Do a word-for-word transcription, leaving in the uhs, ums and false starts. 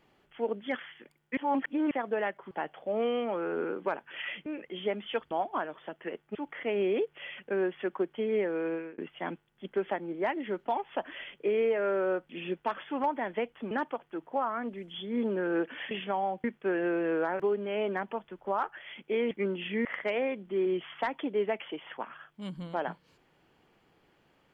pour dire faire de la coupe patron, euh, voilà. J'aime surtout, alors ça peut être tout créé, euh, ce côté, euh, c'est un petit peu familial, je pense, et euh, je pars souvent d'un vêtement, n'importe quoi, hein, du jean, euh, j'en coupe euh, un bonnet, n'importe quoi, et une jupe crée des sacs et des accessoires, mmh. voilà.